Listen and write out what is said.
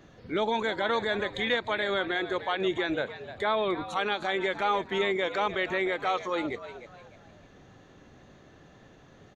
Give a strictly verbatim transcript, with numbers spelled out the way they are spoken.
लोगों के घरों के अंदर कीड़े पड़े हुए हैं जो पानी के अंदर, क्या वो खाना खाएंगे, कहाँ पिएंगे, कहाँ बैठेंगे, कहाँ सोएंगे।